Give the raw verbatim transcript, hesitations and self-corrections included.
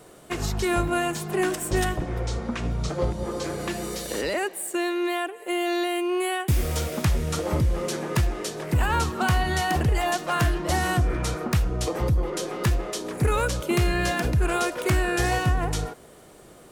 Выстрелся, лицемер или нет? Кавалер, револьвер, руки вверх, руки вверх.